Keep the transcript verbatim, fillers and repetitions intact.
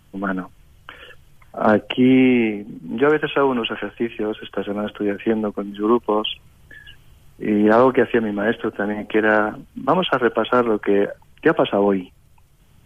humano. Aquí, yo a veces hago unos ejercicios, esta semana estoy haciendo con mis grupos, y algo que hacía mi maestro también, que era, vamos a repasar lo que, ¿qué ha pasado hoy?